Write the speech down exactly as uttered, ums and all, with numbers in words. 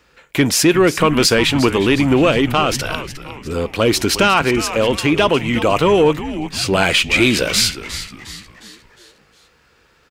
Consider a conversation with a Leading the Way pastor. The place to start is l t w dot org slash Jesus.